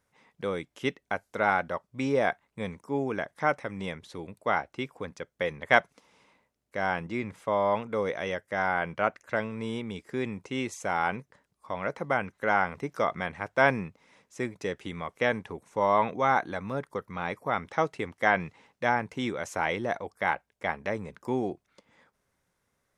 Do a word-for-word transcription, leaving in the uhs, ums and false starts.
โดยคิดอัตราดอกเบี้ยเงินกู้และค่าธรรมเนียมสูงกว่าที่ควรจะเป็นนะครับการยื่นฟ้องโดยอัยการรัฐครั้งนี้มีขึ้นที่ศาลของรัฐบาลกลางที่เกาะแมนฮัตตันซึ่ง เจ พี Morgan ถูกฟ้องว่าละเมิดกฎหมายความเท่าเทียมกันด้านที่อยู่อาศัยและโอกาสการได้เงินกู้